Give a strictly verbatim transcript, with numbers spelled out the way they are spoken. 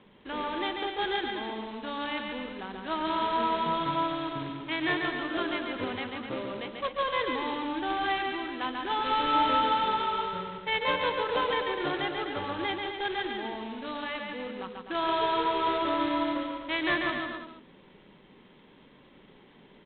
L'one tutto nel mondo è burlando, è nato burlone, burlone, burlone, tutto nel mondo è burlando, è nato burlone, burlone, burlone, tutto nel mondo è burlando, è nato